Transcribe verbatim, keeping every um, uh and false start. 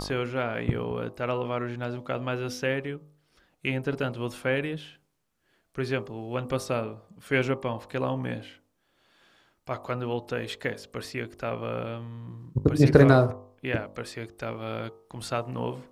aconteceu já eu estar a levar o ginásio um bocado mais a sério e entretanto vou de férias. Por exemplo, o ano passado fui ao Japão, fiquei lá um mês. Pá, quando eu voltei, esquece, parecia que estava... Hum, parecia que treinado. Estava, yeah, parecia que estava a começar de novo.